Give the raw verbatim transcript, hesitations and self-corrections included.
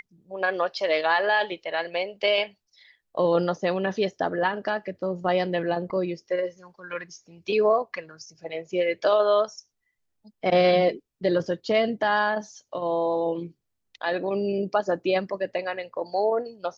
una noche de gala, literalmente, o no sé, una fiesta blanca, que todos vayan de blanco y ustedes de un color distintivo, que los diferencie de todos, eh, de los ochentas, o algún pasatiempo que tengan en común, no